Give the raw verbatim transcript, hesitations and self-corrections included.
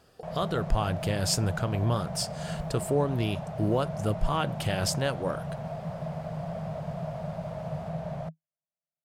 other podcasts in the coming months to form the What the Podcast Network.